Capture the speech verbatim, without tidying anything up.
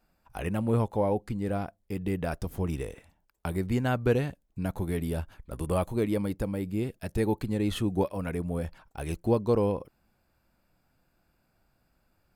Arĩ na mwĩhoko wa gũkinyĩra, ĩndĩ ndatoborire. Agĩthiĩ na mbere na kũgeria, na thutha wa kũgeria maita maingĩ ategũkinyĩra icungwa ona rĩmwe, agĩkua ngoro